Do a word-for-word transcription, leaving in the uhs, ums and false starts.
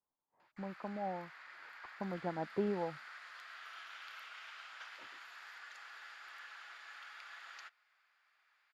muy como, como llamativo.